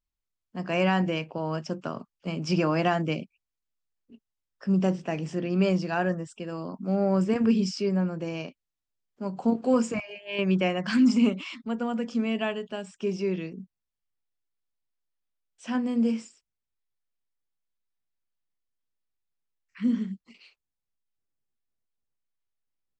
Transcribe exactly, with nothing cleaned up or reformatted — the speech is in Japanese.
なんか選んで、こう、ちょっとね、授業を選んで、組み立てたりするイメージがあるんですけど、もう全部必修なので、もう高校生みたいな感じで、まとまと決められたスケジュール。さんねんです。